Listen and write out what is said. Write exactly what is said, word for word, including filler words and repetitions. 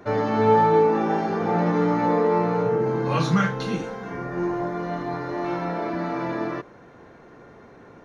Az meg ki?